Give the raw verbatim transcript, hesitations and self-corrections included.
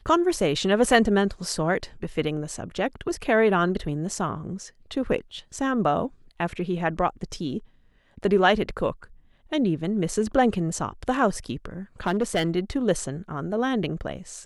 Conversation of a sentimental sort, befitting the subject, was carried on between the songs, to which Sambo, after he had brought the tea, the delighted cook, and even Missus Blenkinsop, the housekeeper, condescended to listen on the landing-place.